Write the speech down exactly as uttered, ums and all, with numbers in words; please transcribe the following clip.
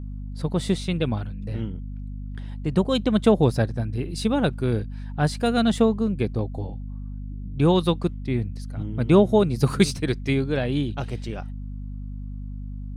そこ出身でもあるんで、うん、でどこ行っても重宝されたんで、しばらく足利の将軍家とこう両属っていうんですか、うんまあ、両方に属してるっていうぐらい、明智が